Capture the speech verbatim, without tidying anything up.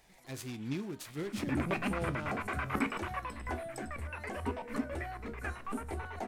as he knew its virtue before now.